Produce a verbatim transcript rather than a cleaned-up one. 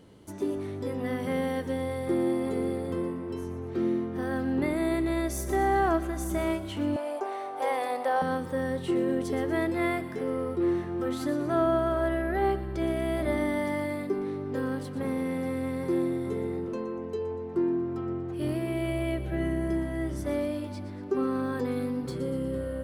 In the heavens, a minister of the sanctuary and of the true tabernacle, which the Lord erected and not man. Hebrews eight, one and two.